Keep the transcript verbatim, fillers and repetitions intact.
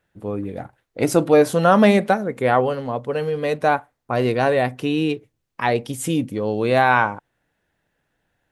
puedo llegar. Eso puede ser una meta de que, ah, bueno, me voy a poner mi meta para llegar de aquí a X sitio. Voy a